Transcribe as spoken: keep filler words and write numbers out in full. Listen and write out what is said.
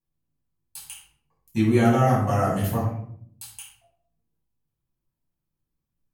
ìwé aláràbarà mẹ́fà